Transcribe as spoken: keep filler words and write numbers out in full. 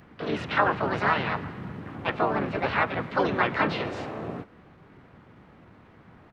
As powerful as I am, I've fallen into the habit of pulling my punches.